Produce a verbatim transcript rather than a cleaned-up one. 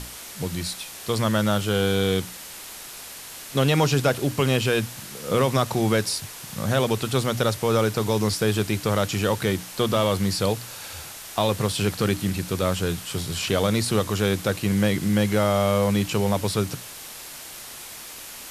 odísť. To znamená, že no nemôžeš dať úplne, že rovnakú vec, no hej, lebo to, čo sme teraz povedali, to Golden State, že týchto hráči, že OK, to dáva zmysel, ale proste, že ktorý tým ti to dá, že čo šialení sú, akože taký me- mega, oný, čo bol naposledy